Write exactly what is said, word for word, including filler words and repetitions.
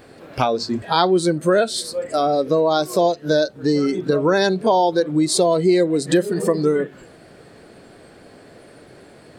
policy? I was impressed, uh, though I thought that the, the Rand Paul that we saw here was different from the